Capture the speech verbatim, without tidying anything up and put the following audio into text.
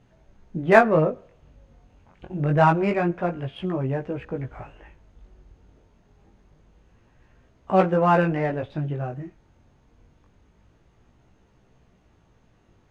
जब बादामी रंग का लहसुन हो जाए तो उसको निकाल लें और दोबारा नया लहसुन जला दें।